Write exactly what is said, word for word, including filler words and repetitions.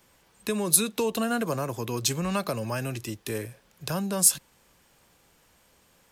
でもずっと大人になればなるほど自分の中のマイノリティってだんだん